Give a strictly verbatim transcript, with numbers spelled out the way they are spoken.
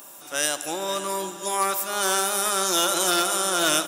فيقول الضعفاء